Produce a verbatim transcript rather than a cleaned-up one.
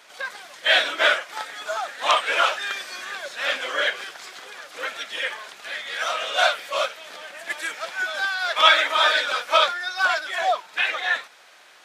In the middle. Pump it up. In the rim. With the gear. Take it on the left foot. Money, money, left foot.